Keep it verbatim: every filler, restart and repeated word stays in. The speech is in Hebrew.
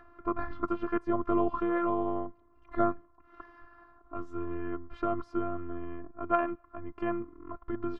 אתה יודע, יש מצב שחצי יום אתה לא אוכל או... כן. אז בשלב מסוים עדיין אני כן מקפיד בזה